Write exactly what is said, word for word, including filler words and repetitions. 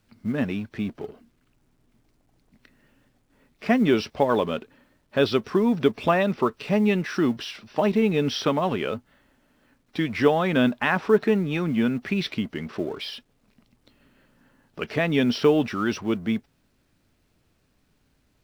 many people. Kenya's parliament has approved a plan for Kenyan troops fighting in Somalia to join an African Union peacekeeping force. The Kenyan soldiers would be